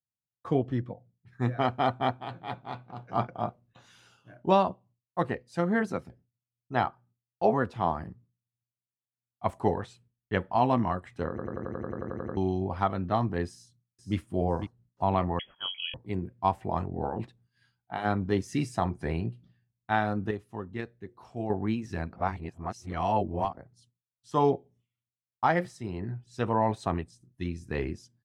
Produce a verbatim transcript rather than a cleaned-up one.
cool people. Yeah. Well, okay, so here's the thing. Now, over time, of course, we have online marketers who haven't done this before, online work in offline world, and they see something and they forget the core reason why it must be all what. So I have seen several summits these days